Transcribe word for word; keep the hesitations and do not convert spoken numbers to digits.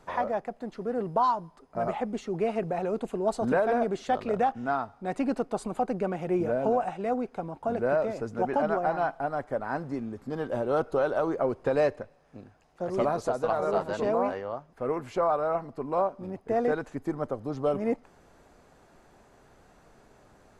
حاجه يا كابتن شوبير، البعض ما بيحبش يجاهر باهلاويته في الوسط لا الفني لا بالشكل لا لا ده نعم. نتيجه التصنيفات الجماهيريه. لا هو اهلاوي كما قال الكتاب. لا استاذ نبيل، انا يعني. انا انا كان عندي الاثنين الاهلاويات تقال قوي او الثلاثه، صلاح السعداني على رحمه الله، ايوه فاروق الفيشاوي على رحمه الله، من الثالث كتير ما تاخدوش بالكم.